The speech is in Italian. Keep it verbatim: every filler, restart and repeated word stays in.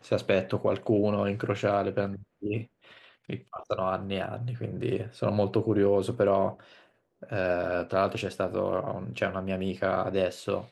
Se aspetto qualcuno incrociare per andare lì, mi passano anni e anni, quindi sono molto curioso, però eh, tra l'altro c'è stato, c'è una mia amica adesso